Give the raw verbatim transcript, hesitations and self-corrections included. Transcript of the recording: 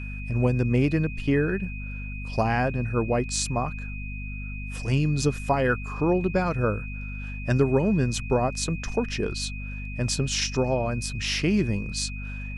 And when the maiden appeared, clad in her white smock, flames of fire curled about her, and the Romans brought some torches and some straw and some shavings,